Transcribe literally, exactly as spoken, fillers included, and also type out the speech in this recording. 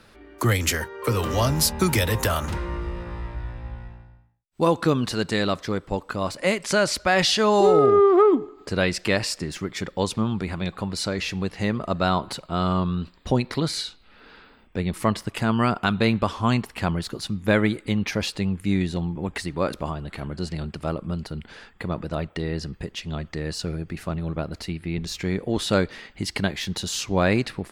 Grainger, for the ones who get it done. Welcome to the Dear Lovejoy podcast. It's a special. Woo-hoo. Today's guest is Richard Osman. We'll be having a conversation with him about um, Pointless, being in front of the camera and being behind the camera. He's got some very interesting views on, well, because he works behind the camera, doesn't he, on development and come up with ideas and pitching ideas. So he'll be finding all about the T V industry. Also, his connection to Suede. We'll